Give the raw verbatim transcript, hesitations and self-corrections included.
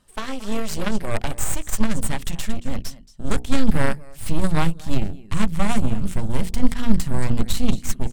Five years younger at six months after treatment. Look younger, feel like you. Add volume for lift and contour in the cheeks with